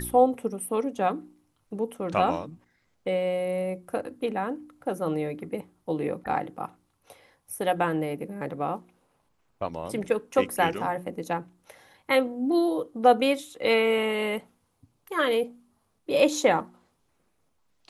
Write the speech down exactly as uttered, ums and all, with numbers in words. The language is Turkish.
Son turu soracağım. Bu turda Tamam. eee, ka- bilen kazanıyor gibi oluyor galiba. Sıra bendeydi galiba. Şimdi Tamam. çok çok güzel Bekliyorum. tarif edeceğim. Yani bu da bir eee, yani bir eşya.